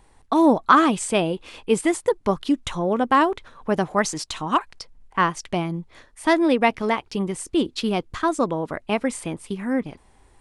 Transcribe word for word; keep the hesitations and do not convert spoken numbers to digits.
"Oh, I say, is this the book you told about, where the horses talked?" asked Ben, suddenly recollecting the speech he had puzzled over ever since he heard it.